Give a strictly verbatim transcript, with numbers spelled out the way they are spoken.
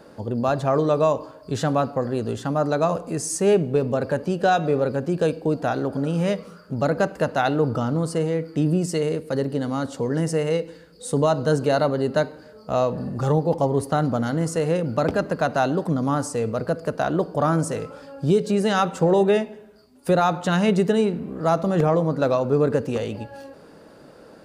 मगरिब बाद झाड़ू लगाओ, इशा बाद पड़ रही है तो इशा बाद लगाओ। इससे बेबरकती का बेबरकती का कोई ताल्लुक़ नहीं है। बरकत का ताल्लुक़ गानों से है, टीवी से है, फजर की नमाज़ छोड़ने से है, सुबह दस ग्यारह बजे तक घरों को कब्रिस्तान बनाने से है। बरकत का ताल्लुक़ नमाज से है, बरकत का ताल्लुक़ कुरान से है। ये चीज़ें आप छोड़ोगे, फिर आप चाहें जितनी रातों में झाड़ू मत लगाओ, बेबरकती आएगी।